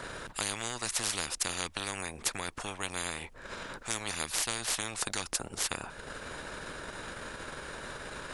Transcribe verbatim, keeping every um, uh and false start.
I am all that is left to her belonging to my poor Renee, whom you have so soon forgotten, sir.